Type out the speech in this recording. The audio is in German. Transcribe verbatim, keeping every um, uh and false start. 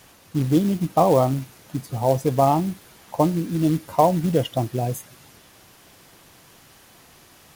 Die wenigen Bauern, die zu Hause waren, konnten ihnen kaum Widerstand leisten.